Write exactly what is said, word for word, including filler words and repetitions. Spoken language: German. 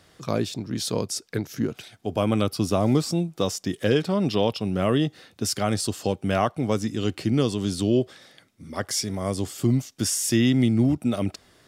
reichen Resorts entführt. Wobei man dazu sagen müssen, dass die Eltern, George und Mary, das gar nicht sofort merken, weil sie ihre Kinder sowieso maximal so fünf bis zehn Minuten am